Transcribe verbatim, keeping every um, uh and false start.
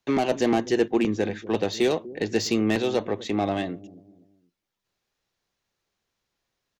L'emmagatzematge de purins de l'explotació és de cinc mesos aproximadament.